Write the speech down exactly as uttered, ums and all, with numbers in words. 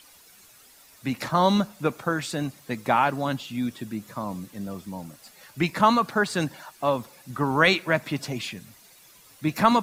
Become the person that God wants you to become in those moments. Become a person of great reputation. Become a